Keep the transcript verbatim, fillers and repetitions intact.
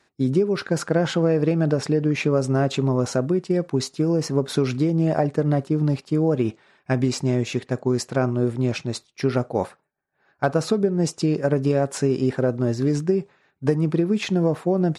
И девушка, скрашивая время до следующего значимого события, пустилась в обсуждение альтернативных теорий, объясняющих такую странную внешность чужаков. От особенностей радиации их родной звезды до непривычного фона